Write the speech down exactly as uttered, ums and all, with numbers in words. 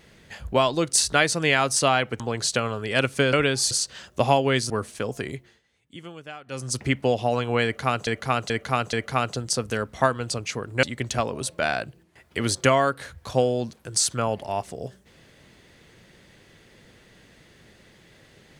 While it looked nice on the outside with tumbling stone on the edifice, notice the hallways were filthy. Even without dozens of people hauling away the content, content, content, contents of their apartments on short notice, you can tell it was bad. It was dark, cold, and smelled awful.